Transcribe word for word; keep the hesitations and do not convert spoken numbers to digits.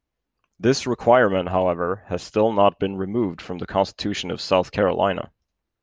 This requirement, however, has still not been removed from the Constitution of South Carolina.